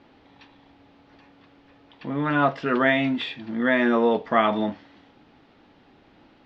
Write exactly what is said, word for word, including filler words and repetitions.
We went out to the range and we ran into a little problem.